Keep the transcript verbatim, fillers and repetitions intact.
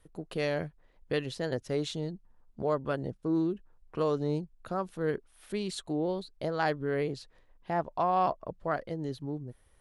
medical care, better sanitation, more abundant food, clothing, comfort, free schools, and libraries have all a part in this movement.